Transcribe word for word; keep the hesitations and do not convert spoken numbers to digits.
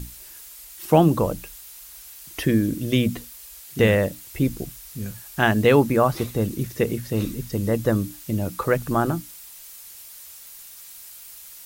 from God to lead their yeah. people. Yeah. And they will be asked if they if they if they if they led them in a correct manner,